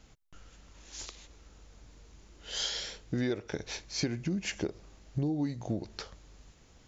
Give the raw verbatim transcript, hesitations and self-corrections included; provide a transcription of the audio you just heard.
верка сердючка новый год